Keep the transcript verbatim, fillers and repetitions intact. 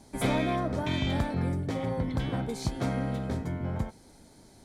空はかぐも眩しい